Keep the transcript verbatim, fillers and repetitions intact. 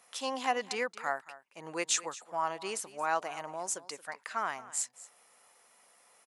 King had a deer park in which were quantities of wild animals of different kinds.